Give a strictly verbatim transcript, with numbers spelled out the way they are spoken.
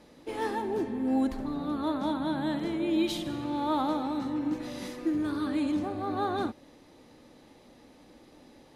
舞台上来了。